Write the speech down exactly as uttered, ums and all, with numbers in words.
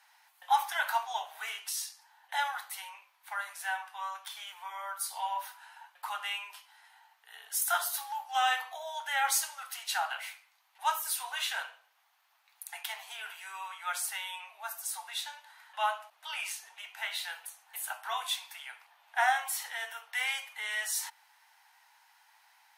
After a couple of weeks, everything, for example, keywords of coding, uh, starts to look like all they are similar to each other. What's the solution? I can hear you, you are saying, what's the solution? But please be patient, it's approaching to you. And uh, the date is